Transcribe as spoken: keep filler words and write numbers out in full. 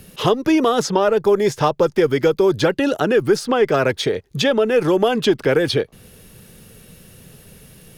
હમ્પીમાં સ્મારકોની સ્થાપત્ય વિગતો જટિલ અને વિસ્મયકારક છે, જે મને રોમાંચિત કરે છે.